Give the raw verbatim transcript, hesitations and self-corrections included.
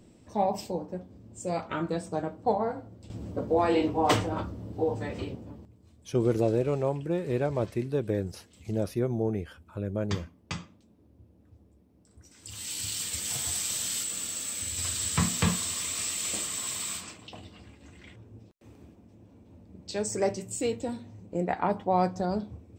cow foot. So I'm just gonna pour the boiling water over it. Su verdadero nombre era Mathilde Benz y nació en Múnich, Alemania. Just let it sit in the hot water